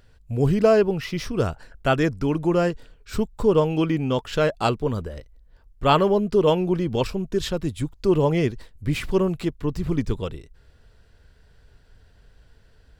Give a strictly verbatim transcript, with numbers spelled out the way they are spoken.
মহিলা এবং শিশুরা তাদের দোরগোড়ায় সূক্ষ্ম রঙ্গোলির নকশায় আলপনা দেয়। প্রাণবন্ত রঙগুলি বসন্তের সাথে যুক্ত রঙের বিস্ফোরণকে প্রতিফলিত করে।